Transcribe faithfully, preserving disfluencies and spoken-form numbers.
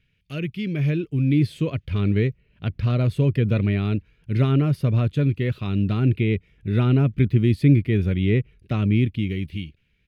ارکی محل انیس سو اٹھانوے اٹھارہ سو کے درمیان رانا سبھا چند کے خاندان کے رانا پرتھوی سنگھ کے ذریعے تعمیر کی گئی تھی۔